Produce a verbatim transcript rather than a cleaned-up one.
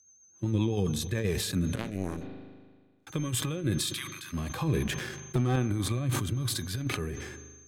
on the Lord's dais in the dining room. The most learned student in my college, the man whose life was most exemplary,